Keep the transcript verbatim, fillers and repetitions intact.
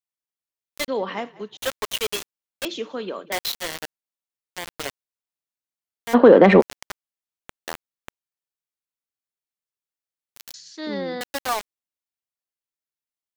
这个我还不确定，也许会有，但是会有，但是我是那种